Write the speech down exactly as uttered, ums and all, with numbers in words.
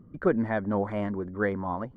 He couldn't have no hand with Grey Molly.